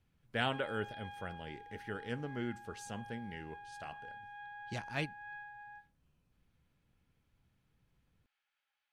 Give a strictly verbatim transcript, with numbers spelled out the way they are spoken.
Down to earth and friendly. If you're in the mood for something new, stop in. Yeah, I...